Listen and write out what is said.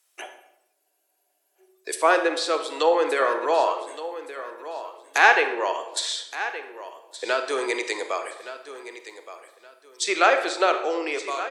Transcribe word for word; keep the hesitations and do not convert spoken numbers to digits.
They find themselves knowing they are wrong, knowing they are wrong, adding wrongs, adding wrongs, and not doing anything about it. Not doing anything about it. See, life is not only about